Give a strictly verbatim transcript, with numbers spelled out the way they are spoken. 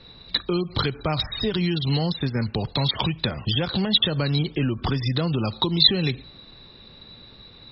eux préparent sérieusement ces importants scrutins. Jacquemain Chabani est le président de la commission électorale